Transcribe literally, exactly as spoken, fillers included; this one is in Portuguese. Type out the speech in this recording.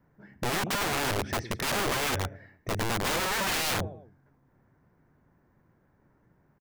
Nem falaram, vocês ficaram lá. Teve uma bola real.